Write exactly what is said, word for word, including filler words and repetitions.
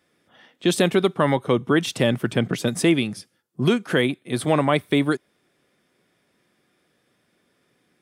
Just enter the promo code bridge ten for ten percent savings. Loot Crate is one of my favorite